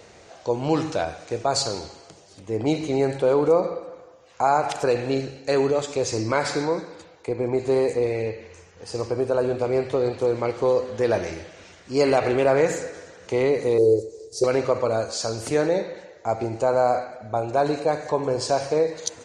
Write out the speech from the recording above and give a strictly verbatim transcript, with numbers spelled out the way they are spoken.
con multas que pasan de mil quinientos euros a tres mil euros, que es el máximo que permite, eh, se nos permite al ayuntamiento dentro del marco de la ley. Y es la primera vez que eh, se van a incorporar sanciones a pintadas vandálicas con mensajes